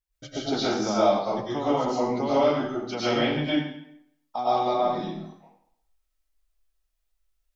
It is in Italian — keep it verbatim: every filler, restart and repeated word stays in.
specializzato che come fornitore di equipaggiamenti alla marina.